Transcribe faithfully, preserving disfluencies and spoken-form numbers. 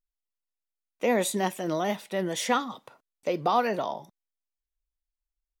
There's nothing left in the shop. They bought it all.